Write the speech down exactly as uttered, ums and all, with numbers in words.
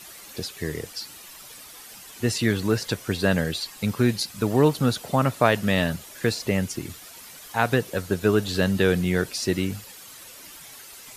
periods. This year's list of presenters includes the world's most quantified man, Chris Dancy, abbot of the Village Zendo in New York City,